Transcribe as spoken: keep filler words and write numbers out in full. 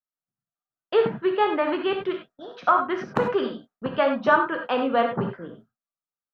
If we can navigate to each of these quickly, we can jump to anywhere quickly.